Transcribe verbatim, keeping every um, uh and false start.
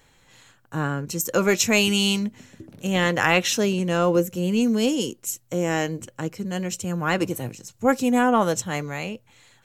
um, just overtraining. And I actually, you know, was gaining weight, and I couldn't understand why, because I was just working out all the time, right?